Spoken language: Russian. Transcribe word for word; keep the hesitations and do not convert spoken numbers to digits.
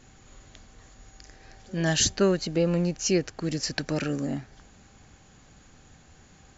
на что у тебя иммунитет курица тупорылая